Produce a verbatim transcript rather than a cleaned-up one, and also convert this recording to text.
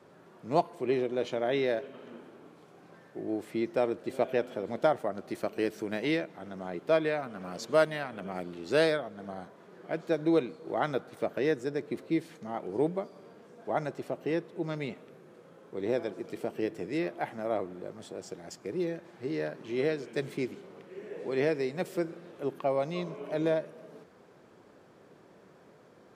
نوقفوا لا شرعية وفي إطار اتفاقيات ما تعرفوا عن اتفاقيات ثنائية، عندنا مع إيطاليا، عندنا مع إسبانيا، عندنا مع الجزائر، عندنا مع عدة دول، وعندنا اتفاقيات زادة كيف كيف مع أوروبا، وعندنا اتفاقيات أممية. ولهذا الاتفاقيات هذه احنا راهو المؤسسة العسكرية هي جهاز تنفيذي، ولهذا ينفذ القوانين